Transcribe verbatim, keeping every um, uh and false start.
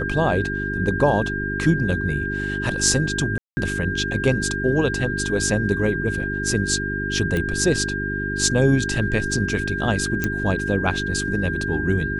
replied that the god Kudnugni had sent to warn the French against all attempts to ascend the Great River, since, should they persist, snows, tempests and drifting ice would requite their rashness with inevitable ruin.